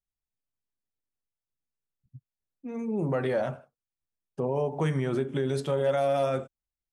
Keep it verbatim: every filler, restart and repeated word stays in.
हम्म, बढ़िया है। तो कोई म्यूजिक प्लेलिस्ट वगैरह